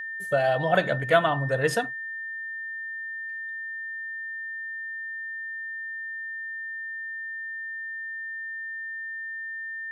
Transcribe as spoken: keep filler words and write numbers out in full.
فمعرج قبل كده مع مدرسه.